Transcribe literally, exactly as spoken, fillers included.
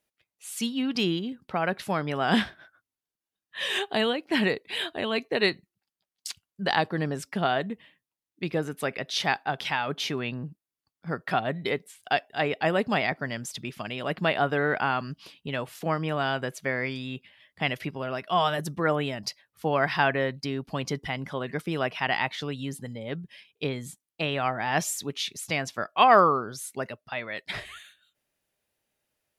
C U D product formula. I like that it, I like that it, the acronym is C U D because it's like a cha- a cow chewing her cud. It's, I, I, I like my acronyms to be funny. Like my other, um, you know, formula that's very kind of, people are like, oh, that's brilliant for how to do pointed pen calligraphy, like how to actually use the nib, is A R S, which stands for R's like a pirate.